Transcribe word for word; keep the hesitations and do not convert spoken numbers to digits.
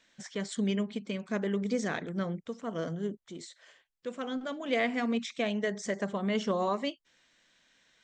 que assumiram que tem o cabelo grisalho. Não, não estou falando disso. Estou falando da mulher realmente que ainda, de certa forma, é jovem